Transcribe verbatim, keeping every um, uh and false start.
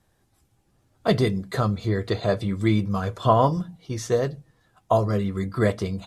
"I didn't come here to have you read my palm," he said, already regretting